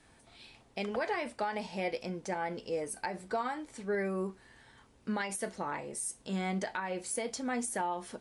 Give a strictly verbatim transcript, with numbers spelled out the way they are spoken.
And what I've gone ahead and done is I've gone through my supplies and I've said to myself,